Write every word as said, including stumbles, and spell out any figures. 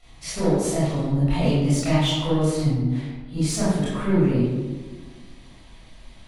Thoughts settled on the pain this gash caused him. He suffered cruelly.